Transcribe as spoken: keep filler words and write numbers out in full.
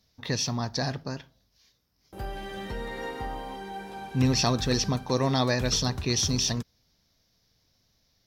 મુખ્ય સમાચાર પર. ન્યૂ સાઉથ વેલ્સમાં કોરોના વાયરસના કેસની સંખ્યા